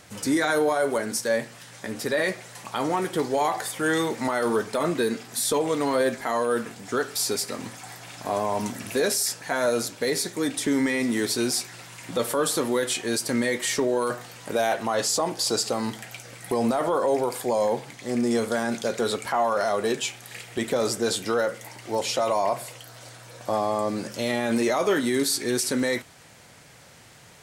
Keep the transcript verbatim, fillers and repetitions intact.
D I Y Wednesday, and today I wanted to walk through my redundant solenoid powered drip system. Um, this has basically two main uses, the first of which is to make sure that my sump system will never overflow in the event that there's a power outage, because this drip will shut off. Um, and the other use is to make